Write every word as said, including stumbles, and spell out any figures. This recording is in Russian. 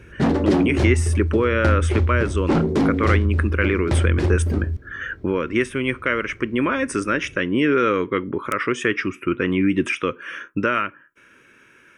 Ну, у них есть слепое, слепая зона, которую они не контролируют своими тестами. Вот. Если у них каверидж поднимается, значит, они как бы хорошо себя чувствуют. Они видят, что да,